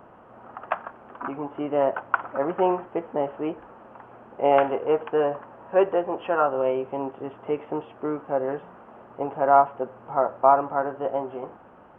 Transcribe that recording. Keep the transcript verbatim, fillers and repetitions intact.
you can see that everything fits nicely. And if the hood doesn't shut all the way, you can just take some sprue cutters and cut off the part, bottom part of the engine.